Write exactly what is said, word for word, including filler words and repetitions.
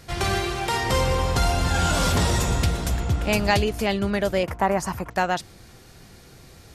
En Galicia, el número de hectáreas afectadas